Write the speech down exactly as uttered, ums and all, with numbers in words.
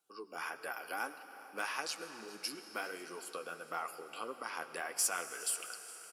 رو به حد اقل و حجم موجود برای رخ دادن برخوردها رو به حد اکثر برسونن.